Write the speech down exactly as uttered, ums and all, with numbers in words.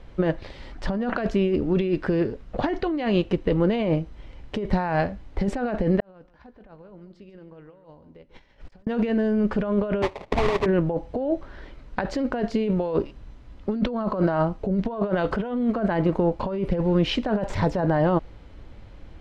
그러면 저녁까지 우리 그 활동량이 있기 때문에 그게 다 대사가 된다고 하더라고요. 움직이는 걸로. 근데 저녁에는 그런 거를 칼로리를 먹고 아침까지 뭐 운동하거나 공부하거나 그런 건 아니고 거의 대부분 쉬다가 자잖아요.